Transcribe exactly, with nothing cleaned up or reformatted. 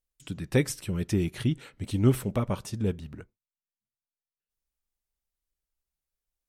des textes qui ont été écrits, mais qui ne font pas partie de la Bible.